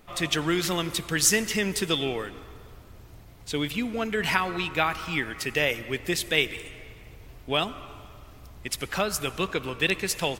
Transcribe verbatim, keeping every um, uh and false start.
to Jerusalem to present him to the Lord. So if you wondered how we got here today with this baby, well, it's because the book of Leviticus told